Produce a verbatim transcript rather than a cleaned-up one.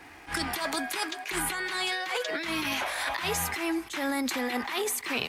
Could double dip, cause I know you like me. Ice cream, chillin', chillin', ice cream.